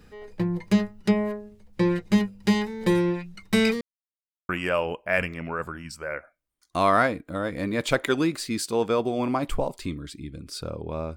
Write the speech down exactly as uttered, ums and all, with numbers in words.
Yell, adding him wherever he's there. All right, all right, and yeah, check your leagues. He's still available in one of my twelve teamers, even. So, uh,